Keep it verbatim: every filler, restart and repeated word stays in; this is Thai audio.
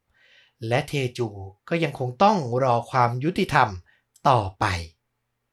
และเทจูก็ยังคงต้องรอความยุติธรรมต่อไป